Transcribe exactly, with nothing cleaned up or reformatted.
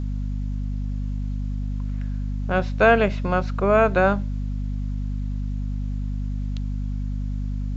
остались москва да